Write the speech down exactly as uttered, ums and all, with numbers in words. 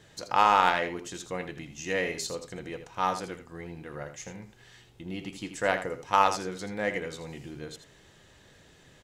I, which is going to be J, so it's going to be a positive green direction. You need to keep track of the positives and negatives when you do this.